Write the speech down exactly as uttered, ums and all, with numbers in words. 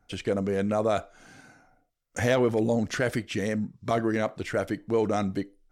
Just going to be another however long traffic jam, buggering up the traffic. Well done, Vic.